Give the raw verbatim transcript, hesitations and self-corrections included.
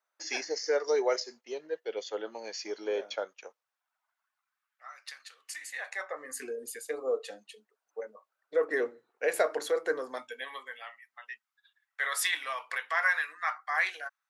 Si dice cerdo igual se entiende, pero solemos decirle yeah. chancho. Ah, chancho. Sí, sí, acá también se le dice cerdo o chancho. Bueno, creo que esa por suerte nos mantenemos en la misma línea. Pero sí, lo preparan en una paila